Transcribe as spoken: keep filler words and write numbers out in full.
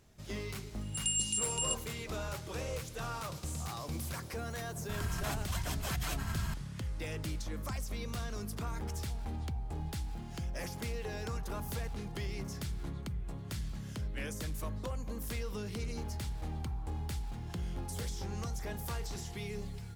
Die Strobo-Fieber bricht aus, Augen flackern, Herz intakt. Der D J weiß, wie man uns packt. Er spielt den ultra fetten Beat. Wir sind verbunden, feel the heat. Zwischen uns kein falsches Spiel.